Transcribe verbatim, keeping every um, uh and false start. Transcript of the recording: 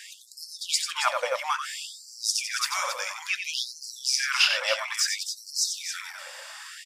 что необходимо сделать выводы, нет совершения полицейских исследований.